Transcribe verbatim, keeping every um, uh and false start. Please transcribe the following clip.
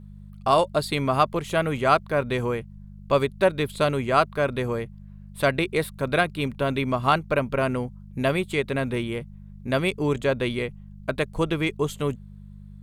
ਆਓ ਅਸੀਂ ਮਹਾਂਪੁਰਸ਼ਾਂ ਨੂੰ ਯਾਦ ਕਰਦੇ ਹੋਏ, ਪਵਿੱਤਰ ਦਿਵਸਾਂ ਨੂੰ ਯਾਦ ਕਰਦੇ ਹੋਏ, ਸਾਡੀ ਇਸ ਕਦਰਾਂ ਕੀਮਤਾਂ ਦੀ ਮਹਾਨ ਪਰੰਪਰਾ ਨੂੰ ਨਵੀਂ ਚੇਤਨਾ ਦਈਏ, ਨਵੀਂ ਊਰਜਾ ਦਈਏ ਅਤੇ ਖੁਦ ਵੀ ਉਸ ਨੂੰ